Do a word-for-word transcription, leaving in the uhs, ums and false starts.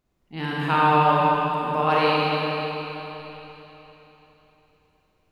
and how your body